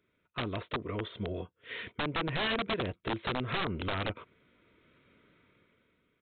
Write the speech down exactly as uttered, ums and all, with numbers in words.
alla stora och små. Men den här berättelsen handlar